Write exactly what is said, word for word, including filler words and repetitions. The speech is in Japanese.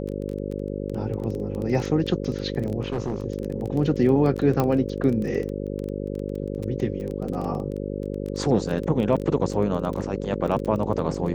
なるほど、なるほど。いや、それちょっと確かに面白そうですね。僕もちょっと洋楽たまに聞くんで、ちょっと見てみようかな。そうですね。特にラップとかそういうのはなんか最近やっぱラッパーの方がそうい